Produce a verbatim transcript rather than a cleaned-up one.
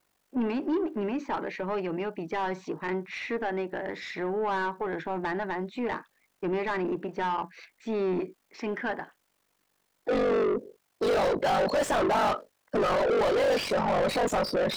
你们你你们小的时候有没有比较喜欢吃的那个食物啊，或者说玩的玩具啊，有没有让你比较记忆深刻的？嗯，有的，我会想到，可能我那个时候上小学的时